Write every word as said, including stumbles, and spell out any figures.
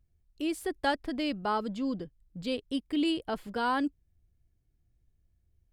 इस तत्थ दे बावजूद जे इकल्ली अफगान